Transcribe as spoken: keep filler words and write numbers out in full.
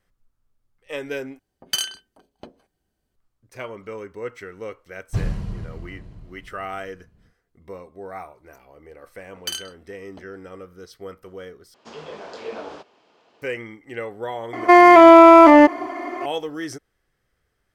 And then telling Billy Butcher, look, that's it. You know, we we tried, but we're out now. I mean, our families are in danger. None of this went the way it was. Thing, you know, wrong. All the reasons